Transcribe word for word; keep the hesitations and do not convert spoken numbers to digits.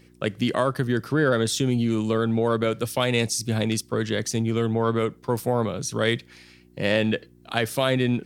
like the arc of your career, I'm assuming you learn more about the finances behind these projects and you learn more about pro formas, right? And I find in